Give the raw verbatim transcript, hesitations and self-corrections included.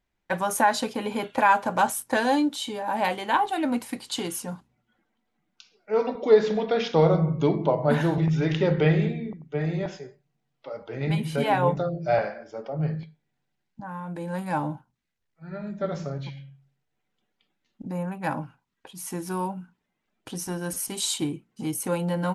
Você acha que ele retrata bastante a realidade ou ele é muito fictício? Eu não conheço muita história do Papa, mas eu ouvi dizer que é bem, bem assim, é Bem bem, segue muita. fiel. É, exatamente. Ah, bem legal. É interessante. Bem legal. Preciso, preciso assistir. Esse eu ainda não